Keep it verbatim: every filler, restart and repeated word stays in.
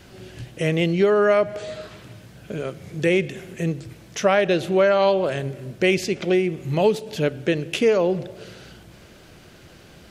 And in Europe, uh, they tried as well, and basically most have been killed.